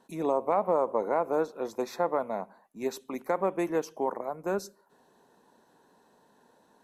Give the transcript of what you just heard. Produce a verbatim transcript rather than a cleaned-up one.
I la baba a vegades es deixava anar i explicava velles corrandes.